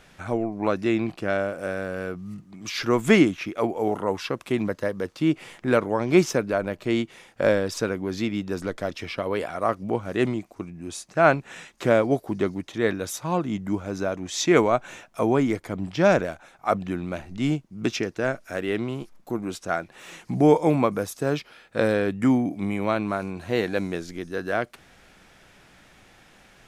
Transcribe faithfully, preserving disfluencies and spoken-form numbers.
هەوڵەدەین کە شرۆڤەیەکی ئەو ئەو ڕەوشە بکەین بە تایبەتی لە ڕوانگەی سەردانەکەی سەرۆکوەزیری دەست لە کارکێشاوەی عێراق بۆ هەرێمی کوردستان کە وەکو دەگوترێت لە ساڵی دوو هەزار و سێوە ئەوە یەکەم جارە عەبدولمەهدی بچێتە هەرێمی کوردستان. بۆ ئەو مەبەستەش دوو میوانمان هەیە لەم مێزگردەدا